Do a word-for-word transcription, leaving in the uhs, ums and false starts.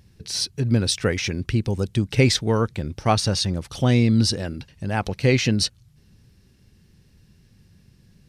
It's administration, people that do casework and processing of claims and, and applications.